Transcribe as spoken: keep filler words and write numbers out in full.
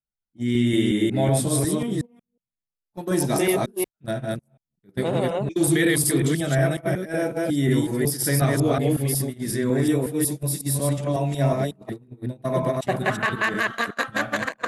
E moro sozinho e com dois gatos, né? Eu tenho, uhum. Um dos medos que eu tinha na época era que eu fosse sair na rua, alguém fosse me dizer oi, eu fosse conseguir só controlar um miau, eu não estava praticando.